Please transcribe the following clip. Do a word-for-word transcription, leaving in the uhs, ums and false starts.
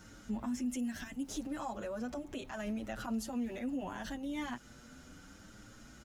เอาจริงๆนะคะนี่คิดไม่ออกเลยว่าจะต้องติอะไรมีแต่คำชมอยู่ในหัวค่ะเนี่ย